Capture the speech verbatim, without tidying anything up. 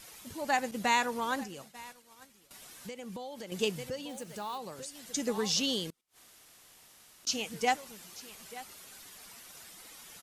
pulled out of the Bad Iran deal that emboldened and gave billions of dollars to the regime. Chant death.